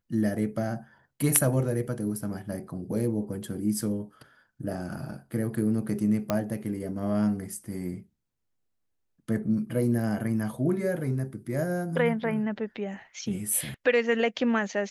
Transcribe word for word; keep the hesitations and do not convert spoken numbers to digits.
la arepa, ¿qué sabor de arepa te gusta más? ¿La de con huevo, con chorizo? La, creo que uno que tiene palta que le llamaban este pe- reina, reina Julia, reina pepiada, no me Reina, acuerdo. reina pepiada, sí. Esa. Pero esa es la que más hace.